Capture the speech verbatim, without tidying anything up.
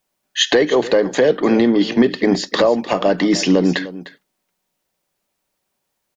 Steig auf dein Pferd und nimm mich mit ins Traumparadiesland!